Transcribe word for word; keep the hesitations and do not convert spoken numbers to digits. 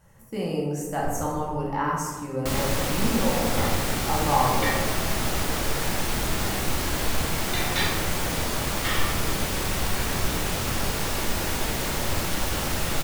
Things that someone would ask you and what you know about it.